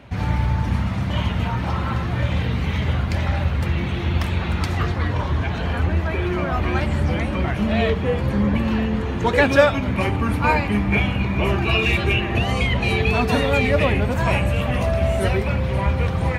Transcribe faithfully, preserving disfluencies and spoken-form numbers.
We'll catch up. All right. I'll turn around the other way. No, that's fine.